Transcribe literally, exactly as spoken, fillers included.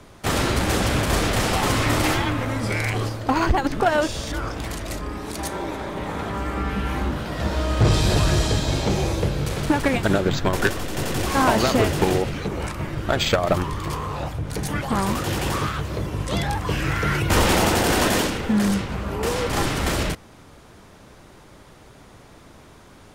Oh, that was close. Smoker again. Another smoker. Oh, oh that shit. was cool. I shot him. Oh. Hmm.